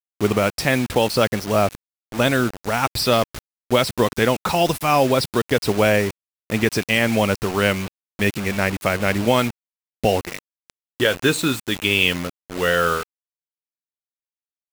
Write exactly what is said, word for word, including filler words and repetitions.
with about ten, twelve seconds left. Leonard wraps up Westbrook. They don't call the foul. Westbrook gets away and gets an and one at the rim, making it ninety-five ninety-one. Ball game. Yeah, this is the game where